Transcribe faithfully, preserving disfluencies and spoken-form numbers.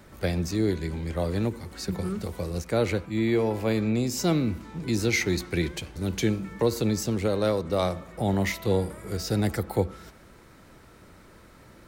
penziju ili u mirovinu, kako se mm-hmm. to kod vas kaže. I ovaj, nisam izašao iz priče. Znači, prosto nisam želeo da ono što se nekako